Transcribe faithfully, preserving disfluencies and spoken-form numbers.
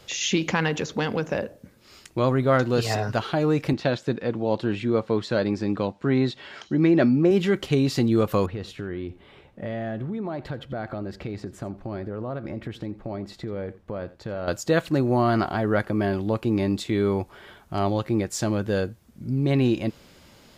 she kind of just went with it. Well, regardless, yeah. the highly contested Ed Walters U F O sightings in Gulf Breeze remain a major case in U F O history. And we might touch back on this case at some point. There are a lot of interesting points to it, but uh, it's definitely one I recommend looking into, um, looking at some of the many... In-